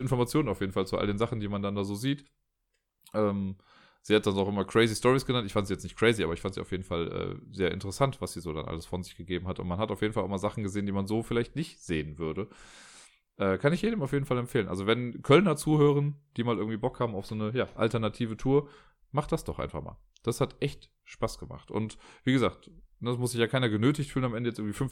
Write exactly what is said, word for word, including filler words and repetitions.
Informationen auf jeden Fall zu all den Sachen, die man dann da so sieht. Ähm, sie hat das auch immer Crazy Stories genannt. Ich fand sie jetzt nicht crazy, aber ich fand sie auf jeden Fall äh, sehr interessant, was sie so dann alles von sich gegeben hat. Und man hat auf jeden Fall auch mal Sachen gesehen, die man so vielleicht nicht sehen würde. Äh, kann ich jedem auf jeden Fall empfehlen. Also wenn Kölner zuhören, die mal irgendwie Bock haben auf so eine ja, alternative Tour, macht das doch einfach mal. Das hat echt Spaß gemacht. Und wie gesagt, das muss sich ja keiner genötigt fühlen, am Ende jetzt irgendwie fünf